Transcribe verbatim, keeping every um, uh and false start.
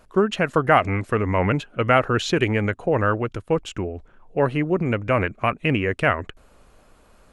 Scrooge had forgotten, for the moment, about her sitting in the corner with the footstool, or he wouldn't have done it on any account.